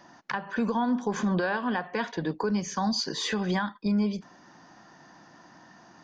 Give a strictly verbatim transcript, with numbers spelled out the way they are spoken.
À plus grande profondeur, la perte de connaissance survient inévitablement.